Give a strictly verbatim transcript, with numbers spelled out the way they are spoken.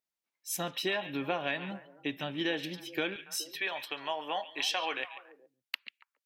Saint-Pierre-de-Varennes est un village viticole situé entre Morvan et Charolais.